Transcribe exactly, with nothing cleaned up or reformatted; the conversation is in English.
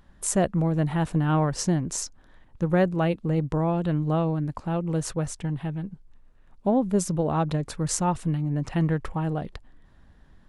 set more than half an hour since. The red light lay broad and low in the cloudless western heaven. All visible objects were softening in the tender twilight.